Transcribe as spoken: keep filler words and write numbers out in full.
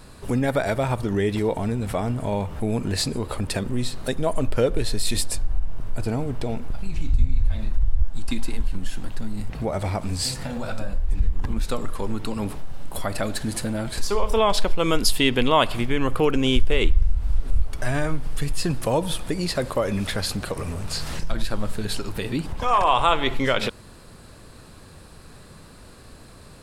We never ever have the radio on in the van, or we won't listen to our contemporaries. Like, not on purpose, it's just, I don't know, we don't. I think if you do, you kind of, you do take influence from it, don't you? Whatever happens. It's kind of whatever. When we start recording, we don't know quite how it's going to turn out. So what have the last couple of months for you been like? Have you been recording the E P? Um, bits and bobs. Biggie's had quite an interesting couple of months. I just had my first little baby. Oh, have you? Congratulations.